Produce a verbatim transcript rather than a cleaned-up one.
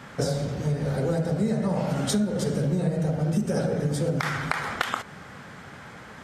Eh, algunas de estas medidas, no, anunciando que se terminan estas malditas retenciones.